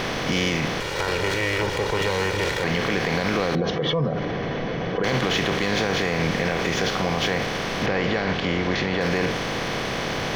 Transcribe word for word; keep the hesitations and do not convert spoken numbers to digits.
y también un poco ya del cariño que le tengan las personas. Por ejemplo, si tú piensas en, en artistas como, no sé, Daddy Yankee, Wisin y Yandel,